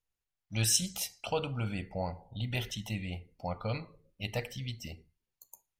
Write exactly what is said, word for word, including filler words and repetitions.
Le site w w w point liberty t v point com est activité.